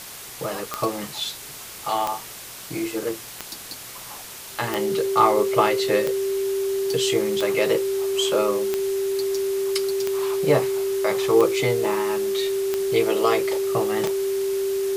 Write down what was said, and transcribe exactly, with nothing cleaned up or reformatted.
where the comments are usually, and I'll reply to it as soon as I get it. So yeah, thanks for watching, and leave a like, comment,